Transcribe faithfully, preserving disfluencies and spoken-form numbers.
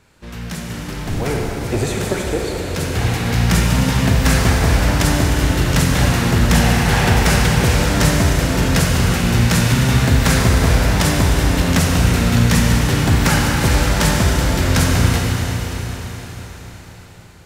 Wait, is this your first kiss?